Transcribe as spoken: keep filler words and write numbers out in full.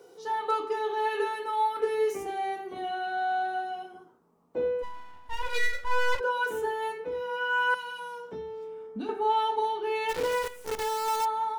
j'invoquerai le nom du Seigneur. Aide au Seigneur de voir mourir les siens.